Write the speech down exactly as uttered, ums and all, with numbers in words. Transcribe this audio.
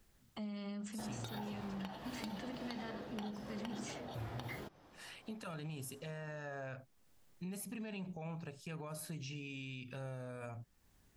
É, o financeiro, enfim, tudo que vai dar lucro pra gente. Então, Lenice, é, nesse primeiro encontro aqui eu gosto de uh,